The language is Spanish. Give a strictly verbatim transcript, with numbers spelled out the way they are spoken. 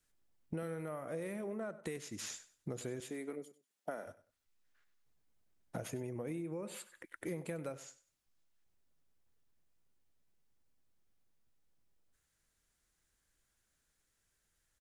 No, no, no, es una tesis. No sé si conoces. Ah, así mismo. ¿Y vos en qué andas?